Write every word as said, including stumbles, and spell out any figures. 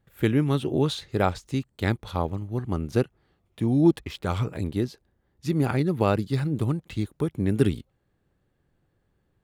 فلمہ منٛز اوس حراستی کیمپ ہاون وول منظر تیوت اشتعال انگیز ز مےٚ آیہ نہٕ واریاہن دۄہن ٹھیک پٲٹھۍ نیندرٕے۔